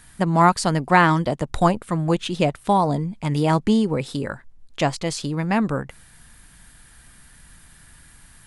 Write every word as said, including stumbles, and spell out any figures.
The marks on the ground at the point from which he had fallen and the L B were here, just as he remembered.